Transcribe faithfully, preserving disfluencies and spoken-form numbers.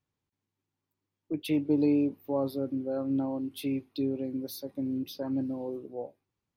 Uchee Billy was a well-known chief during the Second Seminole War.